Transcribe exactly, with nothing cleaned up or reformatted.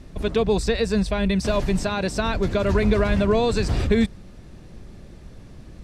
For double, Citizens found himself inside a sight. We've got a ring around the roses. Who's